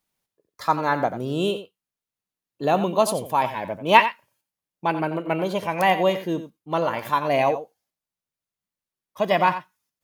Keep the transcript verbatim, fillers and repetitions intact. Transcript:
ทำงานแบบนี้แล้วมึงก็ส่งไฟล์หายแบบเนี้ยมันมันมันไม่ใช่ครั้งแรกเว้ยคือมันหลายครั้งแล้วเข้าใจปะ